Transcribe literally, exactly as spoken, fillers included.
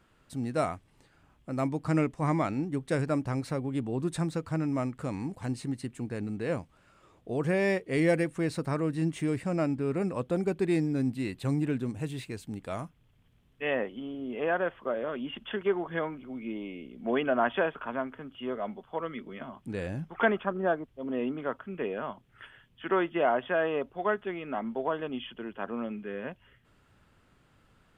있습니다. 남북한을 포함한 육자회담 당사국이 모두 참석하는 만큼 관심이 집중됐는데요. 올해 에이알에프에서 다뤄진 주요 현안들은 어떤 것들이 있는지 정리를 좀 해주시겠습니까? 네, 이 에이알에프가요 이십칠 개국 회원국이 모이는 아시아에서 가장 큰 지역 안보 포럼이고요. 네. 북한이 참여하기 때문에 의미가 큰데요. 주로 이제 아시아의 포괄적인 안보 관련 이슈들을 다루는데